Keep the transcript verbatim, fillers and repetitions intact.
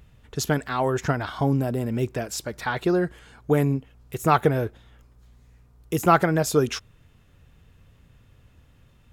to spend hours trying to hone that in and make that spectacular when it's not going to, it's not going to necessarily tr-